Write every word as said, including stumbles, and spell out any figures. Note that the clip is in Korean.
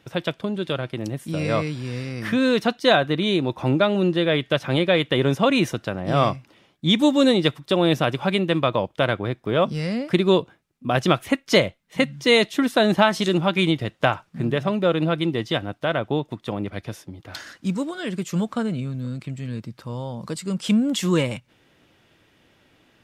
살짝 톤 조절하기는 했어요. 예, 예. 그 첫째 아들이 뭐 건강 문제가 있다, 장애가 있다 이런 설이 있었잖아요. 예. 이 부분은 이제 국정원에서 아직 확인된 바가 없다라고 했고요. 예. 그리고 마지막 셋째, 셋째 출산 사실은 확인이 됐다. 근데 성별은 확인되지 않았다라고 국정원이 밝혔습니다. 이 부분을 이렇게 주목하는 이유는 김준일 에디터, 그러니까 지금 김주애